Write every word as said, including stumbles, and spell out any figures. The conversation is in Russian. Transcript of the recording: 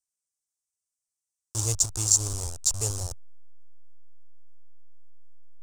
я тебе изменяю тебе надо